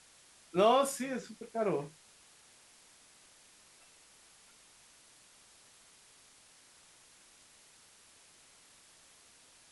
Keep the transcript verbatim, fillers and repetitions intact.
No, sí, es súper caro.